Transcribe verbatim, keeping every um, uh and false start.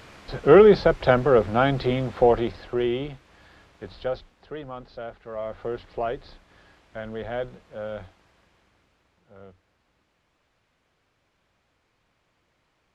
It's early September of nineteen forty-three. It's just three months after our first flights, and we had uh, uh,